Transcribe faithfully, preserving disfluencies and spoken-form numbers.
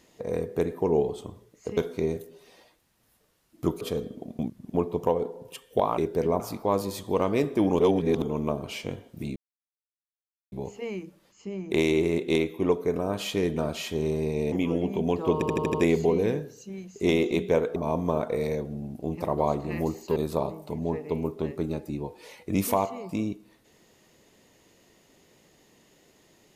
è pericoloso, sì. Perché più che c'è molto prove, quasi per l'anzi quasi sicuramente uno che non nasce vivo. Sì, sì. E, e quello che nasce nasce un minuto molto de- debole sì, sì, sì, e, sì. E per mamma è un, un travaglio molto esatto, molto molto impegnativo. E di sì, fatti sì.